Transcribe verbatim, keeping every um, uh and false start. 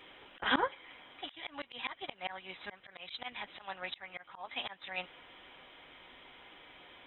Uh-huh. And we'd be happy to mail you some information and have someone return your call to answering